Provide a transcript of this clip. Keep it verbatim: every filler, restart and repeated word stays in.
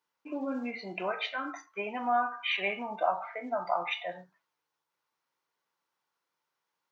Prüfungen müssen Deutschland, Dänemark, Schweden und auch Finnland ausstellen.